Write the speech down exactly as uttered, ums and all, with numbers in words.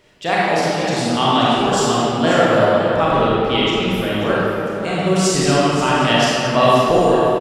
Jack also teaches an online course on Laravel, a popular P H P framework, and hosts his own podcast, Above Board.